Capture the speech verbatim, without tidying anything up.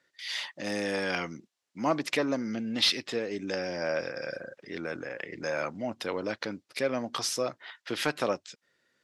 آمم، ما بيتكلّم من نشأته إلى إلى ال إلى موته، ولكن بيتكلّم قصّة في فترة